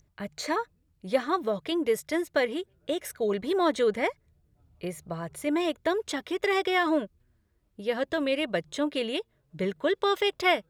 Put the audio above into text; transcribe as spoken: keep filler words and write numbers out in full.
अच्छा, यहाँ walking distance पर ही एक स्कूल भी मौजूद है? इस बात से मैं एकदम चकित रह गया हूँ। यह तो मेरे बच्चों के लिए बिलकुल पर्फ़ेक्ट है।